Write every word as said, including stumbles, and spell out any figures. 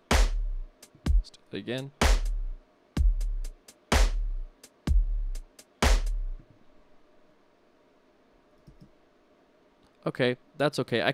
Let's do that again. Okay, that's okay. I